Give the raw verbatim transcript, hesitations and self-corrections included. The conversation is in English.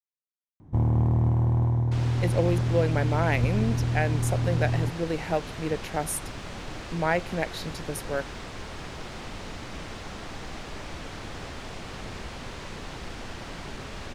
is always blowing my mind and something that has really helped me to trust my connection to this work.